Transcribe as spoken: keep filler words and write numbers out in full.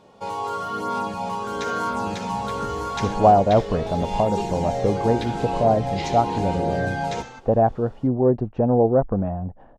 This wild outbreak on the part of Sulla so greatly surprised and shocked the other whales that after a few words of general reprimand,